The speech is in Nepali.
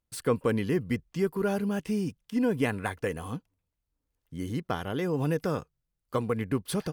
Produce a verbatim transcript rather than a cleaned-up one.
यस कम्पनीले वित्तीय कुराहरूमाथि किन ज्ञान राख्दैन, हँ? यही पाराले हो भने त कम्पनी डुब्छ त।